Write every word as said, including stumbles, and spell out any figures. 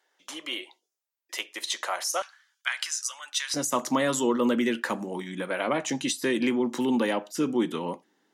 iyi bir teklif çıkarsa belki zaman içerisinde satmaya zorlanabilir kamuoyuyla beraber. Çünkü işte Liverpool'un da yaptığı buydu o.